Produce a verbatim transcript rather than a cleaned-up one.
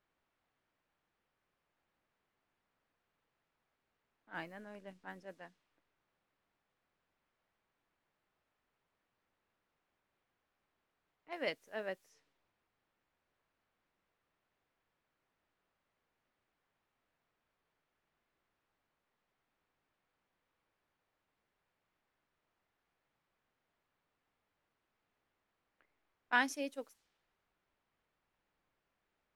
Aynen öyle bence de. Evet, evet. Ben şeyi çok